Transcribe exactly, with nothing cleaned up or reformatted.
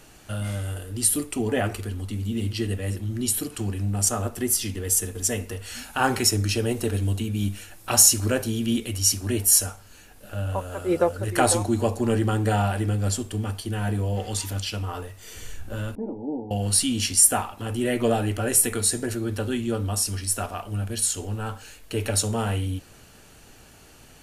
l'istruttore, anche per motivi di legge, deve, un istruttore in una sala attrezzi ci deve essere presente, anche semplicemente per motivi assicurativi e di sicurezza. Uh, ho capito, ho capito. Nel caso in cui qualcuno rimanga, rimanga sotto un macchinario o, o si faccia male. Uh, però sì, ci sta, ma di regola le palestre che ho sempre frequentato io al massimo ci stava una persona che casomai